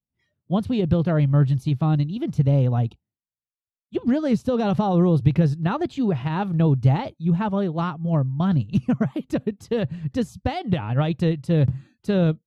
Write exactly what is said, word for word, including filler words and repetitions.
once we had built our emergency fund, and even today, like, you really still got to follow the rules, because now that you have no debt, you have a lot more money, right, to to, to spend on, right, to to to